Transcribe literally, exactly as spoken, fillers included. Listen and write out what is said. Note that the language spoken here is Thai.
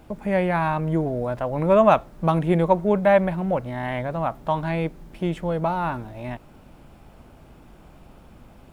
ก็พยายามอยู่แต่วันนึงก็ต้องแบบบางทีนึกก็พูดได้ไม่ทั้งหมดไงก็ต้องแบบต้องให้พี่ช่วยบ้างอะไรเงี้ย